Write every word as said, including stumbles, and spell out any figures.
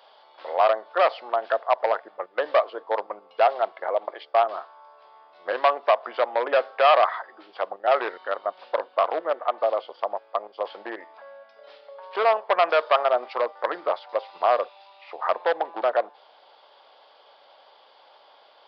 melarang keras menangkap apalagi menembak seekor menjangan di halaman istana. Memang tak bisa melihat darah Indonesia mengalir karena pertarungan antara sesama bangsa sendiri. Jelang penandatanganan surat perintah sebelas Maret, Soeharto menggunakan